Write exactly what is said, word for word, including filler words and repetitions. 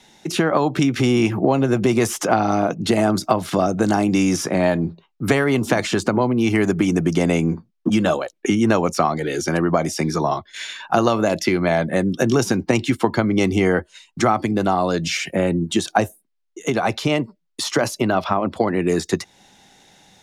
Feature O P P, one of the biggest uh, jams of uh, the nineties, and very infectious. The moment you hear the beat in the beginning, you know it. You know what song it is, and everybody sings along. I love that too, man. And and listen, thank you for coming in here, dropping the knowledge, and just I, I can't stress enough how important it is to